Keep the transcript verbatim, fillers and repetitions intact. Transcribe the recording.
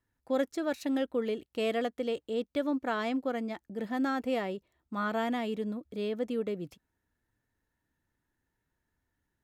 കുറച്ചു വർഷങ്ങൾക്കുള്ളിൽ കേരളത്തിലെ ഏറ്റവും പ്രായം കുറഞ്ഞ ഗൃഹനാഥയായി മാറാനായിരുന്നു രേവതിയുടെ വിധി